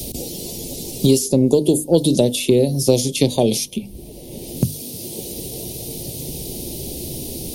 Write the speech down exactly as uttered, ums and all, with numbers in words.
Jestem gotów oddać je za życie Halszki.